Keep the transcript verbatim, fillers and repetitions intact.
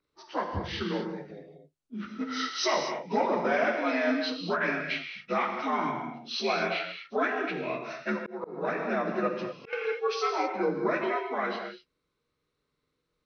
Professional level. So, go to badlandsranch.com slash Frangela and order right now to get up to fifty percent off your regular price.